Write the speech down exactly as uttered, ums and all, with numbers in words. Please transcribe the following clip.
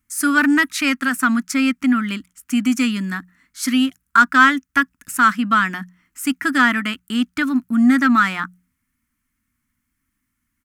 സുവർണക്ഷേത്ര സമുച്ചയത്തിനുള്ളിൽ സ്ഥിതി ചെയ്യുന്ന ശ്രീ അകാൽ തഖ്ത് സാഹിബാണ് സിഖുകാരുടെ ഏറ്റവും ഉന്നതമായ